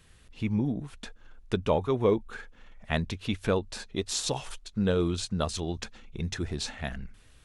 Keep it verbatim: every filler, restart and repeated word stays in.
He moved, the dog awoke, and Dickie felt its soft nose nuzzled into his hand.